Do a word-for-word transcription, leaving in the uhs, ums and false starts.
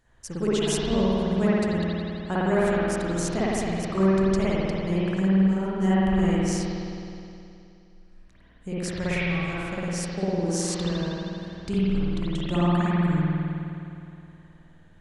The witch spoke and whispered a reference to the steps he was going to take to make them learn their place. The expression on her face, always stern, deepened into dark anger.